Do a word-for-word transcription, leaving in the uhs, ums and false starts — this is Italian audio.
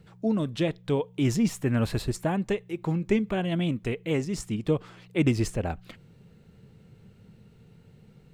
Un oggetto esiste nello stesso istante e contemporaneamente è esistito ed esisterà.